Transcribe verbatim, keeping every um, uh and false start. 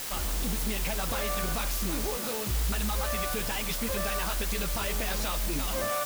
Du bist mir in keiner Weise gewachsen, Hurensohn. Meine Mama hat dir die Flöte eingespielt und deine Hand wird dir eine Pfeife erschaffen.